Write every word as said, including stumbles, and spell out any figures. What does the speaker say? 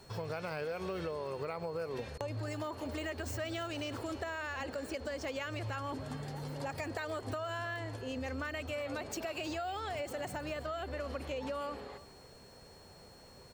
Con ganas de verlo y lo logramos verlo. Hoy pudimos cumplir nuestro sueño, venir juntas al concierto de Chayanne, estábamos, las cantamos todas y mi hermana, que es más chica que yo, se las sabía todas, pero porque yo